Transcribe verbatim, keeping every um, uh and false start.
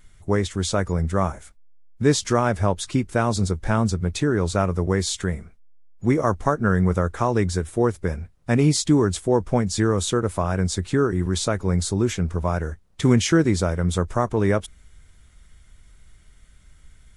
Waste Recycling Drive. This drive helps keep thousands of pounds of materials out of the waste stream. We are partnering with our colleagues at Forthbin, an eStewards four point oh certified and secure e-recycling solution provider, to ensure these items are properly up.